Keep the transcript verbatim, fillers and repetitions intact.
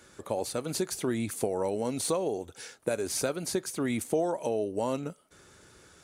Or call seven six three, four oh one, SOLD. That is seven six three, four oh one,